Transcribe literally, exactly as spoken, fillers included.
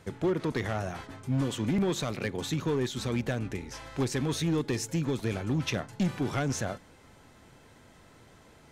Puerto Tejada, nos unimos al regocijo de sus habitantes, pues hemos sido testigos de la lucha y pujanza